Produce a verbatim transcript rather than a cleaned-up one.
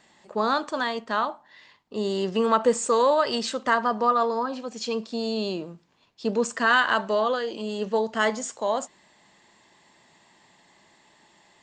quanto, né, e tal. E vinha uma pessoa e chutava a bola longe, você tinha que, que buscar a bola e voltar de costas.